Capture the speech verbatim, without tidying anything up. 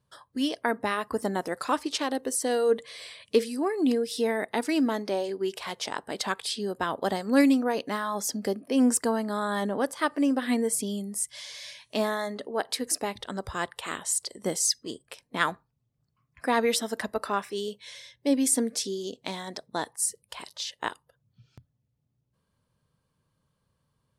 We are back with another Coffee Chat episode. If you are new here, every Monday we catch up. I talk to you about what I'm learning right now, some good things going on, what's happening behind the scenes, and what to expect on the podcast this week. Now, grab yourself a cup of coffee, maybe some tea, and let's catch up.